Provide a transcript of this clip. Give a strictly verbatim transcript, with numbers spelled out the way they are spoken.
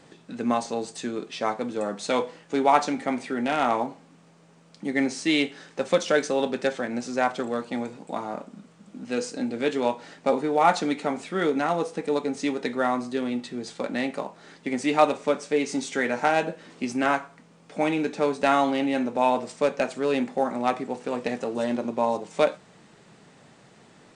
the muscles to shock absorb. So if we watch him come through now, you're going to see the foot strike's a little bit different. And this is after working with uh, this individual. But if we watch him, we come through. Now let's take a look and see what the ground's doing to his foot and ankle. You can see how the foot's facing straight ahead. He's not pointing the toes down, landing on the ball of the foot. That's really important. A lot of people feel like they have to land on the ball of the foot.